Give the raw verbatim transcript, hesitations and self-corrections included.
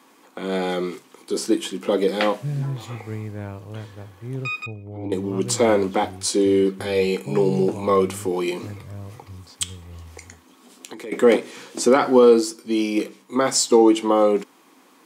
Um, just literally plug it out. As you breathe out, let that beautiful warm and it will return back to a normal mode for you. Okay, great. So that was the mass storage mode.